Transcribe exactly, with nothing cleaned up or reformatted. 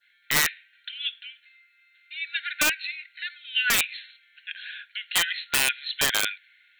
É tudo, e na verdade é mais do que eu estava esperando.